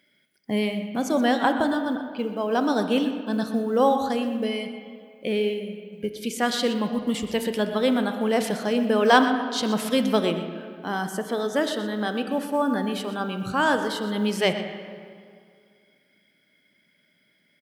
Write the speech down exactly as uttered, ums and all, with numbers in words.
מה זה אומר? על פניו, כאילו בעולם הרגיל, אנחנו לא חיים ב, בתפיסה של מהות משותפת לדברים, אנחנו להפך חיים בעולם שמפריד דברים. הספר הזה שונה מהמיקרופון, אני שונה ממך, זה שונה מזה.